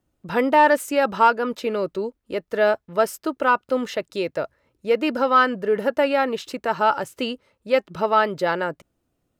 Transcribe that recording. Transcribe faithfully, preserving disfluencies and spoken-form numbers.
भण्डारस्य भागं चिनोतु यत्र वस्तु प्राप्तुं शक्येत, यदि भवान् दृढतया निश्चितः अस्ति यत् भवान् जानाति।